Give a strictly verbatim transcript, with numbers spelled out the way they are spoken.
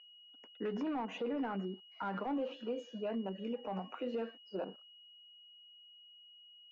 Le dimanche et le lundi, un grand défilé sillonne la ville pendant plusieurs heures.